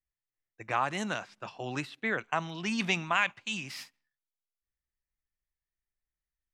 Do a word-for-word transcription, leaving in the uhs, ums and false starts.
the God in us, the Holy Spirit. I'm leaving my peace